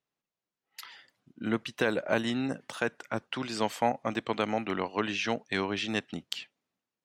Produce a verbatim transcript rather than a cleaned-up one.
L'hôpital Al-Hinn traite à tous les enfants indépendamment de leur religion et origine ethnique.